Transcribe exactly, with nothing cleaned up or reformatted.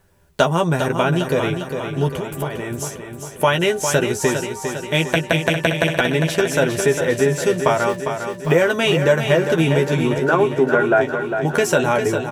तव्हां महिरबानी करे मुथूट फाइनेंस फाइनेंस सर्विसेज ऐं फाइनेंशियल सर्विसेज एजेंसियुनि पारां ॾियण में ईंदड़ हेल्थ वीमे जी योजनाऊं चूंडण लाइ मूंखे सलाह ॾियो।